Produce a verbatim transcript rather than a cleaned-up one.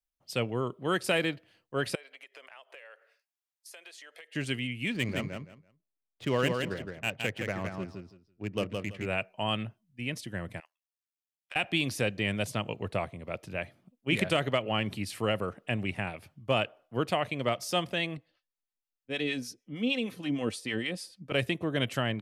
So we're we're excited. We're excited to get them out there. Send us your pictures of you using them, them to our, to Instagram, our Instagram at Check, Check Your Balances. Balances. We'd love, We'd love to feature that on the Instagram account. That being said, Dan, that's not what we're talking about today. We yeah. could talk about wine keys forever, and we have. But we're talking about something that is meaningfully more serious, but I think we're going to try and